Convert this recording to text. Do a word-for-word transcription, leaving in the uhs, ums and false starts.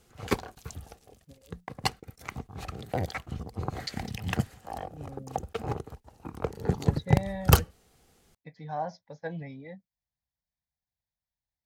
मुझे इतिहास पसंद नहीं है।